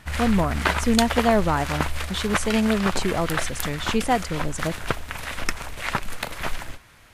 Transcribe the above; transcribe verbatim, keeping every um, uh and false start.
One morning, soon after their arrival, as she was sitting with her two elder sisters, she said to Elizabeth,